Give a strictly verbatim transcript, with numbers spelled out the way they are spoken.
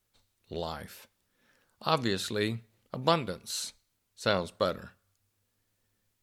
life. Obviously, abundance sounds better.